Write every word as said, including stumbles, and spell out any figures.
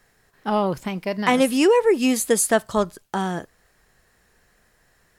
Oh, thank goodness. And have you ever used this stuff called uh,